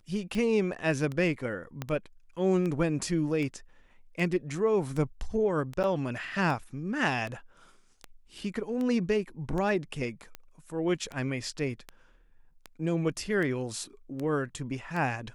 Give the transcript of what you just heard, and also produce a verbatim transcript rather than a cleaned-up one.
He came as a baker, but owned when too late, and it drove the poor bellman half mad. He could only bake bride cake, for which I may state, no materials were to be had.